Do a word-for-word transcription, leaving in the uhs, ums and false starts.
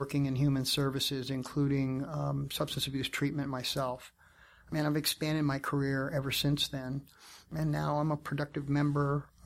working in human services, including um, substance abuse treatment myself. And I've expanded my career ever since then. And now I'm a productive member